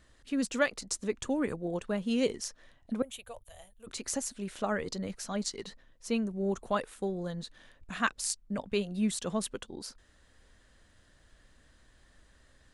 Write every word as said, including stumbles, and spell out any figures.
She was directed to the Victoria ward where he is, and when she got there, looked excessively flurried and excited, seeing the ward quite full and perhaps not being used to hospitals.